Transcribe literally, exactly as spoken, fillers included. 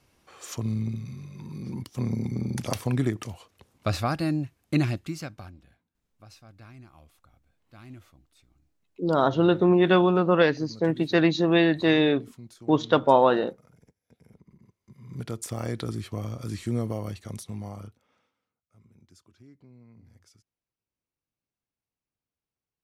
von, von, davon gelebt auch. Was war denn innerhalb dieser Bande, was war deine Aufgabe, deine Funktion? না আসলে তুমি যেটা বললে ধরো অ্যাসিস্ট্যান্ট টিচার হিসেবে যে পোস্টটা পাওয়া যায় Mit der Zeit, als ich war, als ich jünger war, war ich ganz normal in Diskotheken,